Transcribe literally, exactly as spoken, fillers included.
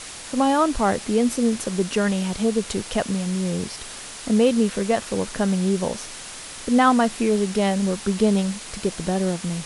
For my own part, the incidents of the journey had hitherto kept me amused, and made me forgetful of coming evils, but now my fears again were beginning to get the better of me.